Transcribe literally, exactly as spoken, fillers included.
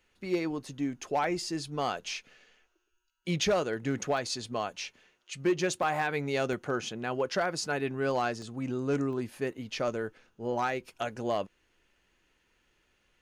be able to do twice as much, each other do twice as much, just by having the other person. Now, what Travis and I didn't realize is we literally fit each other like a glove.